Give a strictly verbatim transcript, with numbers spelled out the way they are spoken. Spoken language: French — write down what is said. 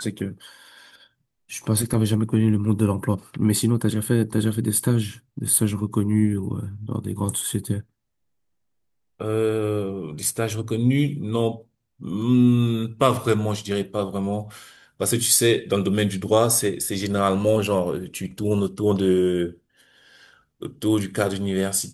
C'est que je pensais que tu n'avais jamais connu le monde de l'emploi. Mais sinon, t'as déjà fait, t'as déjà fait des stages, des stages reconnus ou, euh, dans des grandes sociétés. Euh, des stages reconnus? Non, Hmm, pas vraiment, je dirais pas vraiment. Parce que tu sais, dans le domaine du droit, c'est, c'est généralement genre, euh, tu tournes autour de, autour du cadre universitaire.